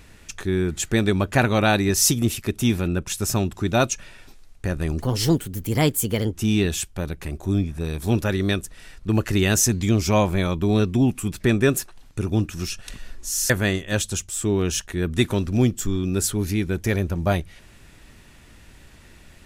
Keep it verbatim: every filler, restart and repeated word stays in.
que despendem uma carga horária significativa na prestação de cuidados, pedem um conjunto de direitos e garantias para quem cuida voluntariamente de uma criança, de um jovem ou de um adulto dependente. Pergunto-vos se devem estas pessoas que abdicam de muito na sua vida terem também